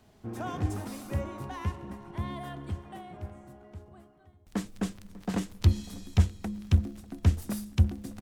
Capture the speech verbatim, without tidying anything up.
Talk to me, baby.